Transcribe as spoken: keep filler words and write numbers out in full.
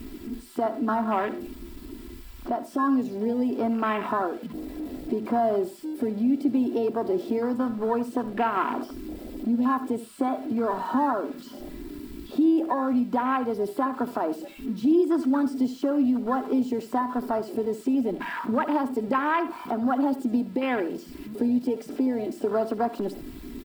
set my heart. That song is really in my heart, because for you to be able to hear the voice of God, you have to set your heart. He already died as a sacrifice. Jesus wants to show you what is your sacrifice for this season. What has to die and what has to be buried for you to experience the resurrection of